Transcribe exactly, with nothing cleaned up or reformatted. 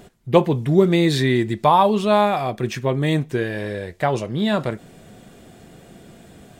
dopo due mesi di pausa, principalmente causa mia, perché